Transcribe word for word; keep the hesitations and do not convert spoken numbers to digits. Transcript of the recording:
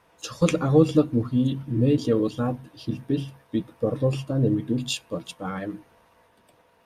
Чухал агуулга бүхий мэйл явуулаад хэлбэл бид борлуулалтаа нэмэгдүүлж болж байгаа юм.